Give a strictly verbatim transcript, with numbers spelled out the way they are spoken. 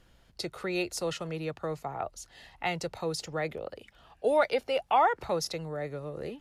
to create social media profiles and to post regularly. Or if they are posting regularly,